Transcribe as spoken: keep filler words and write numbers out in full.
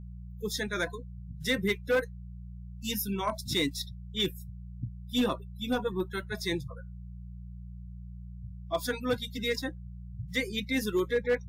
কোশ্চেনটা দেখো, যে vector is not changed if, কি হবে, কিভাবে ভেক্টরটা চেঞ্জ হবে? অপশনগুলো কি কি দিয়েছে, যে ইট ইজ রোটেটেড